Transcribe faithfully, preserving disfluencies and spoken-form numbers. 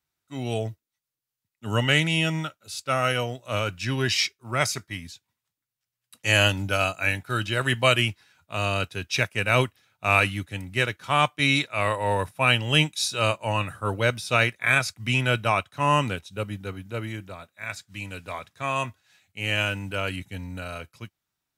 school Romanian-style uh, Jewish recipes. And uh, I encourage everybody uh, to check it out. Uh, you can get a copy or, or find links uh, on her website, ask bina dot com. That's w w w dot ask bina dot com. And uh, you can uh, click